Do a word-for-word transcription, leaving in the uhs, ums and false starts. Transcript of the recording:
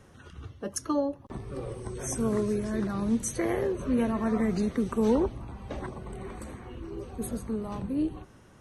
Let's go. So we are downstairs. We are all ready to go. This is the lobby.